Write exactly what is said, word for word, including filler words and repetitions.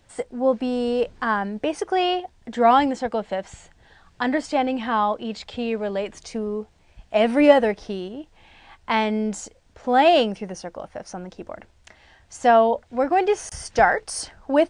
We'll be um, basically drawing the circle of fifths, understanding how each key relates to every other key, and playing through the circle of fifths on the keyboard. So we're going to start with